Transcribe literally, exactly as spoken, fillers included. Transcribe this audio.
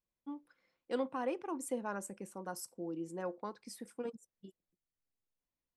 Hum, eu não parei para observar nessa questão das cores, né? O quanto que isso influencia.